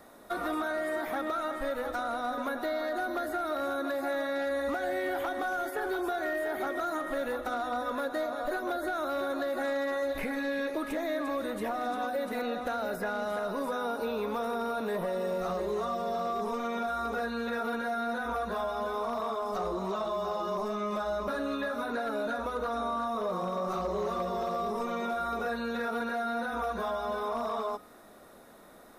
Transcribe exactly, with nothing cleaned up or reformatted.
मरहबा फिर आमदे रमजान है, मरहबा सद मरहबा फिर आमदे रमजान है। खिल उठे मुरझाए दिल ताजा हुआ ईमान है। अल्लाहुम्मा बल्लिगना रमज़ान, अल्लाहुम्मा बल्लिगना रमज़ान, अल्लाहुम्मा बल्लिगना रमज़ान।